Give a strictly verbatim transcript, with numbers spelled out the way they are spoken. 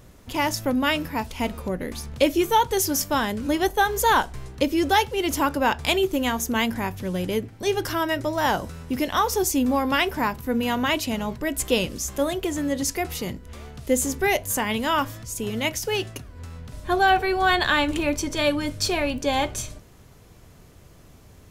Cast from Minecraft headquarters. If you thought this was fun, leave a thumbs up. If you'd like me to talk about anything else Minecraft related, leave a comment below. You can also see more Minecraft from me on my channel, Brit's Games. The link is in the description. This is Brit, signing off. See you next week. Hello everyone, I'm here today with Cherry Det.